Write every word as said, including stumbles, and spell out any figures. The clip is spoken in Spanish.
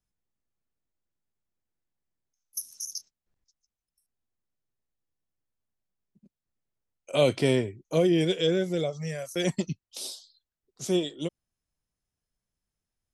Ok, oye, eres de las mías, ¿eh? Sí,